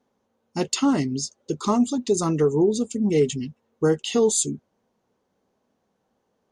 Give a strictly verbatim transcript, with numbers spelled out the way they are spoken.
At times, the conflict is under rules of engagement, where kill suit.